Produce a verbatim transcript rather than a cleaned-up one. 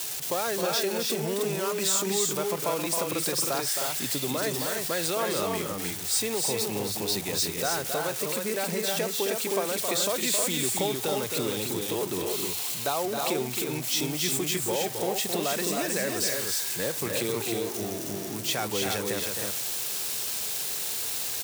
Pai, eu achei muito ruim, é um absurdo, vai pra Paulista protestar e tudo mais. Mas, ó, meu amigo, se não conseguir aceitar, então vai ter que virar rede de apoio aqui pra nós, porque só de filho, contando aqui o elenco todo, dá o quê? Um, um time de futebol com titulares e reservas, né? Porque o, o, o, o Thiago aí já tem...